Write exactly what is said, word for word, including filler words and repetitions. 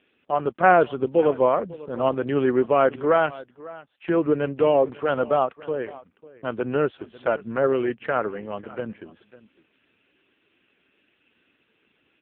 On the paths of the boulevards and on the newly revived grass, children and dogs ran about playing, and the nurses sat merrily chattering on the benches.